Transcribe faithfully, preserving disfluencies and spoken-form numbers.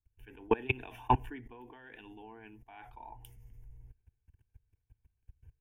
for the wedding of Humphrey Bogart and Lauren Bacall.